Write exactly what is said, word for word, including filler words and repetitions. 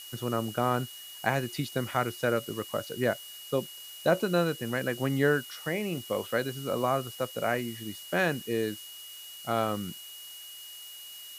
when I'm gone. I had to teach them how to set up the request. Yeah. So that's another thing, right? Like when you're training folks, right? This is a lot of the stuff that I usually spend is, um,